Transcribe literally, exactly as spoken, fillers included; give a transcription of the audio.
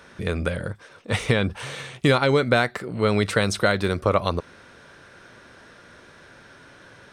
in there. And, you know, I went back when we transcribed it and put it on the